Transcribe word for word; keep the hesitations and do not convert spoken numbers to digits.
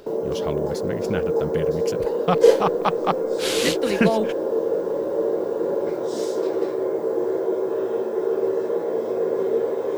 jos haluaa esimerkiksi nähdä tämän permiksen. Nyt tuli koukku.